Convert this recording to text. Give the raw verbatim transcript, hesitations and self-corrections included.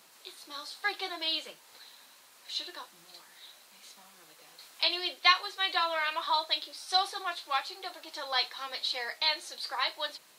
It smells freaking amazing. I should have gotten more. They smell really good. Anyway, that was my Dollarama haul. Thank you so, so much for watching. Don't forget to like, comment, share, and subscribe. Once